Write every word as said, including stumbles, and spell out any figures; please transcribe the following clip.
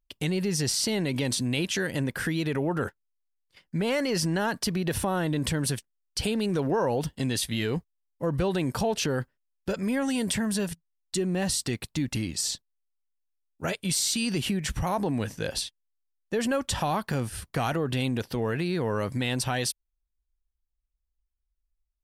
and it is a sin against nature and the created order. Man is not to be defined in terms of taming the world, in this view, or building culture, but merely in terms of domestic duties. Right? You see the huge problem with this. There's no talk of God-ordained authority or of man's highest